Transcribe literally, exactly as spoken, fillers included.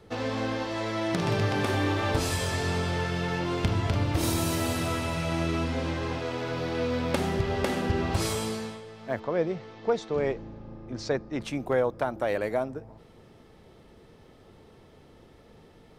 Ecco, vedi? Questo è il, il cinquecentottanta Elegant.